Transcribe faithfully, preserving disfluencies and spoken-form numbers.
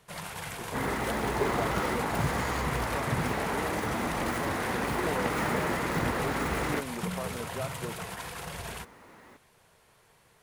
The Department of Justice